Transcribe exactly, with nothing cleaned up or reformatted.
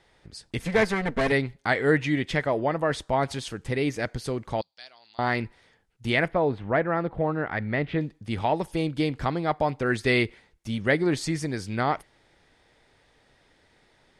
If you guys are into betting, I urge you to check out one of our sponsors for today's episode called BetOnline. The N F L is right around the corner. I mentioned the Hall of Fame game coming up on Thursday. The regular season is not